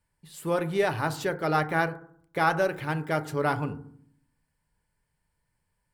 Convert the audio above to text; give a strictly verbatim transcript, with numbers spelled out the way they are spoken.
स्वर्गीय हास्य कलाकार कादर खानका छोरा हुन्।